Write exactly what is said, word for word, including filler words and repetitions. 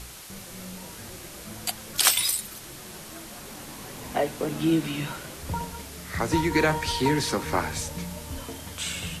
I forgive you. How did you get up here so fast?